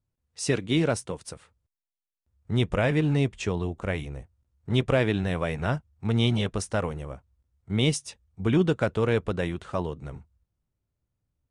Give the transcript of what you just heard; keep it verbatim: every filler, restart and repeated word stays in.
Сергей Ростовцев. Неправильные пчелы Украины. Неправильная война, мнение постороннего. Месть – блюдо, которое подают холодным.